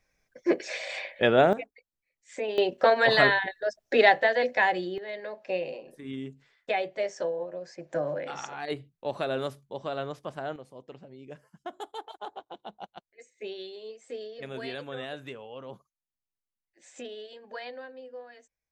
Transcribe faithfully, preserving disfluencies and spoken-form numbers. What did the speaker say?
¿Verdad? Sí, como en la Ojalá. los Piratas del Caribe, ¿no? Que Sí. que hay tesoros y todo eso. Ay, ojalá nos ojalá nos pasara a nosotros, amiga. Sí, sí, Que nos dieran bueno. monedas de oro. Sí, bueno, amigo, es